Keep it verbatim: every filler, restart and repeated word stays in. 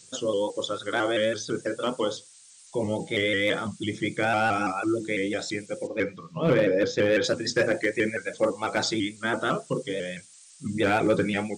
o cosas graves, etcétera, pues como que amplifica lo que ella siente por dentro, ¿no? Ese, esa tristeza que tiene de forma casi innata, porque ya lo tenía muy